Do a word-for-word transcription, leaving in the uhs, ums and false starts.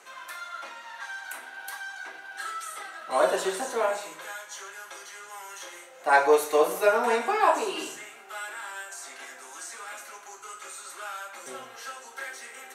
Olha, tá cheio de tatuagem. Tá gostosão, hein, papi?